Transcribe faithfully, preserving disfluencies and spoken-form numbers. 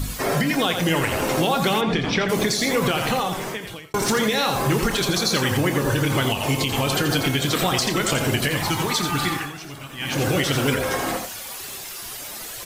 Be like Mary. Log on to Chumba Casino dot com and play for free now. No purchase necessary. Void where prohibited by law. eighteen plus terms and conditions apply. See website for details. The voice of the preceding commercial was not the actual voice of the winner.